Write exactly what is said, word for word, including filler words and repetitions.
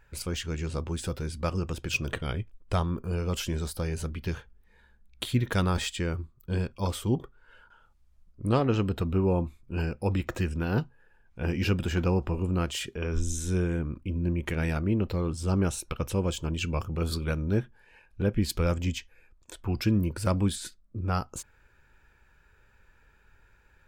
Jeśli chodzi o zabójstwa, to jest bardzo bezpieczny kraj. Tam rocznie zostaje zabitych kilkanaście osób. No ale żeby to było obiektywne i żeby to się dało porównać z innymi krajami, no to zamiast pracować na liczbach bezwzględnych, lepiej sprawdzić współczynnik zabójstw na